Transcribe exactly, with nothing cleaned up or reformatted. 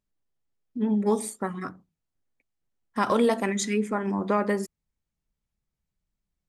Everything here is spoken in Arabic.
بص، هقول لك انا شايفه الموضوع ده